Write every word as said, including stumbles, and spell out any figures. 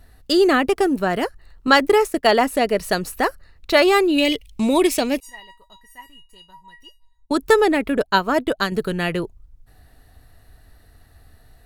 ఈ నాటకం ద్వారా మద్రాసు కళాసాగర్ సంస్థ ట్రయాన్యుయల్ మూడు సంవత్సరాలకు ఒకసారి ఇచ్చే బహుమతి ఉత్తమ నటుడు అవార్డు అందుకున్నాడు.